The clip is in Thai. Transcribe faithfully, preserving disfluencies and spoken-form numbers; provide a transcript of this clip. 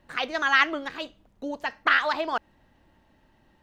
ใครที่จะมาร้านมึงให้กูจะตะไว้ให้หมด